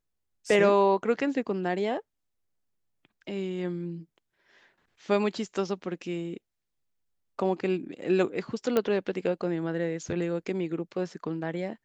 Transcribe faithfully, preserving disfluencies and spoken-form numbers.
¿Sí? Pero creo que en secundaria em, fue muy chistoso porque como que el- el- justo el otro día platicaba con mi madre de eso, le digo que mi grupo de secundaria